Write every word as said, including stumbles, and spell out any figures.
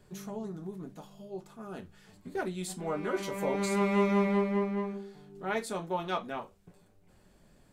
controlling the movement the whole time. You got to use more inertia, folks. Right? So I'm going up now.